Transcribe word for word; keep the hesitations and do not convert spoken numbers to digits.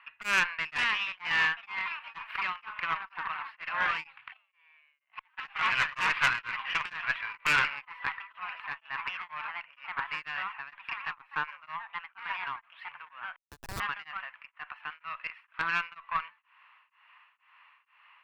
Grande la niña, la acción que vamos a conocer hoy. De la promesa de reducción del precio del pan. Esa es la mejor manera de saber qué está pasando. No, sin duda. La manera de saber qué está pasando es hablando con